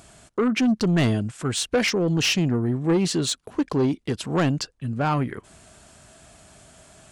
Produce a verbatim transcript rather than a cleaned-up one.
Urgent demand for special machinery raises quickly its rent and value.